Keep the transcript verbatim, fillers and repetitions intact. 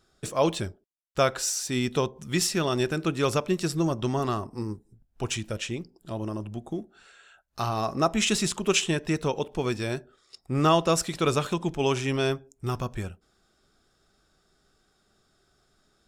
v aute, tak si to vysielanie, tento diel zapnite znova doma na počítači alebo na notebooku a napíšte si skutočne tieto odpovede na otázky, ktoré za chvíľku položíme, na papier.